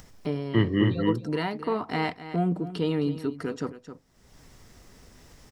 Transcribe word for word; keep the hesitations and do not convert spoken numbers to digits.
E il Mhm. yogurt greco è un cucchiaino di zucchero, cioè